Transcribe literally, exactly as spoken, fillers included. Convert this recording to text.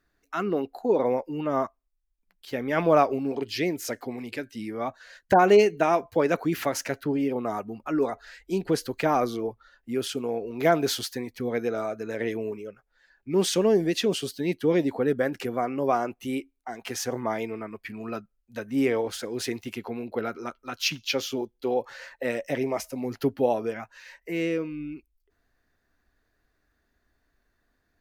hanno ancora una, chiamiamola un'urgenza comunicativa, tale da poi da qui far scaturire un album. Allora, in questo caso io sono un grande sostenitore della, della reunion, non sono invece un sostenitore di quelle band che vanno avanti anche se ormai non hanno più nulla da dire, o, o senti che comunque la, la, la ciccia sotto eh, è rimasta molto povera. E, um,